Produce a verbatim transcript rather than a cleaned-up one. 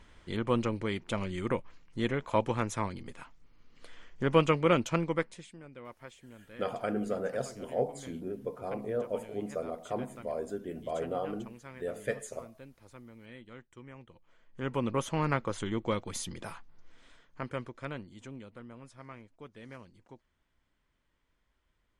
일본 정부의 입장을 이유로 이를 거부한 상황입니다. 일본 정부는 천구백칠십 년대와 팔십 년대 Nach einem seiner ersten Raubzüge bekam er aufgrund seiner Kampfweise den Beinamen der Fetzer. 다섯 명의 열두 명도 일본으로 송환할 것을 요구하고 있습니다. 한편 북한은 이 중 여덟 명은 사망했고 네 명은 입국